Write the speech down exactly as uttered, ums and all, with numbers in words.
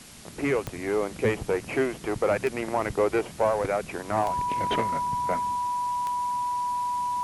appeal to you in case they choose to, but I didn't even want to go this far without your knowledge. That's all right.